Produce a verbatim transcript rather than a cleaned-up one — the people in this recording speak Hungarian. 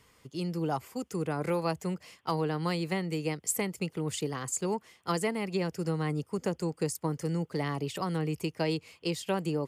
Indul a Futura rovatunk, ahol a mai vendégem Szent Miklósi László, az Energiatudományi Kutatóközpont nukleáris analitikai és radio